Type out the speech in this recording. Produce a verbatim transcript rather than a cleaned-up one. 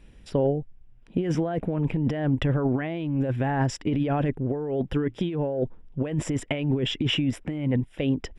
soul. He is like one condemned to harangue the vast, idiotic world through a keyhole, whence his anguish issues thin and faint.